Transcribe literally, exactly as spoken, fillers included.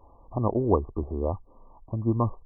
cannot always be here, and you must